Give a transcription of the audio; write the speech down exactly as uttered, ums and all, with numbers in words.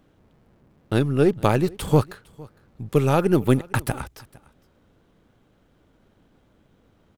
أمۍ لٲے بالہِ تھوٚکھ بہٕ لاگہٕ نہٕ وۄنۍ اتھٕ اتھ